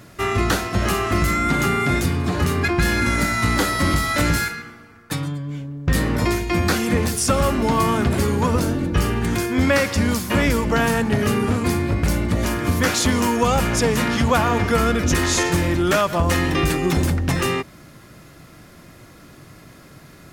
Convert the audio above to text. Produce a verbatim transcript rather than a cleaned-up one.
Needed someone who would make you feel brand new, fix you up, take you out, gonna take straight love on you.